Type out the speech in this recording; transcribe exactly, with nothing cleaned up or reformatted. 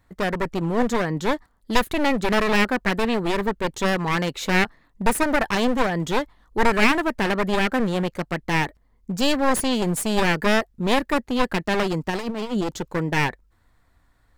அறுபத்தி மூன்று அன்று லெப்டினன்ட் ஜெனரலாக பதவி உயர்வு பெற்ற மானேக்ஷா டிசம்பர் ஐந்து அன்று ஒரு இராணுவ தளபதியாக நியமிக்கப்பட்டார். ஜி ஓ சி இன் சி ஆக மேற்கத்திய கட்டளையின் தலைமையை ஏற்றுக்கொண்டார்.